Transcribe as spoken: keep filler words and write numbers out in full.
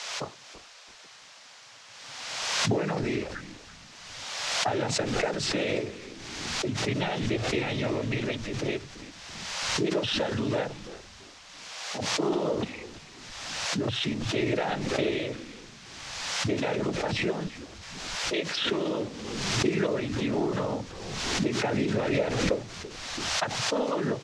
Buenos días. Al acercarse el final de este año dos mil veintitrés, quiero saludar a todos los integrantes de la agrupación Éxodo siglo veintiuno de Cabildo Abierto, a todos los